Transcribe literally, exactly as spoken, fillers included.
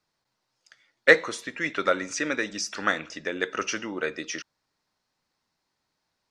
È costituito dall'insieme degli strumenti, delle procedure e dei circuiti